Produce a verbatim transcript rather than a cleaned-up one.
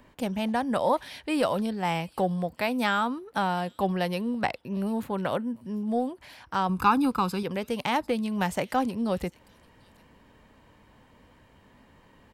campaign đó nữa. Ví dụ như là cùng một cái nhóm, uh, cùng là những bạn những phụ nữ muốn um, có nhu cầu sử dụng dating app đi, nhưng mà sẽ có những người thì